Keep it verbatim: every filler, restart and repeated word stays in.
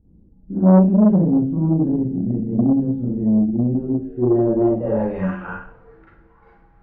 La mayoría de los hombres detenidos sobrevivieron finalmente a la guerra.